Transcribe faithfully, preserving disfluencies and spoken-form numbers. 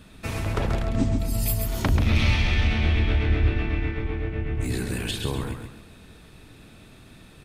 These are their story.